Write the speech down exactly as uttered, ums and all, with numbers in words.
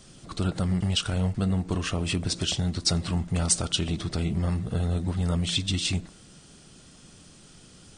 które tam mieszkają, będą poruszały się bezpiecznie do centrum miasta, czyli tutaj mam głównie na myśli dzieci.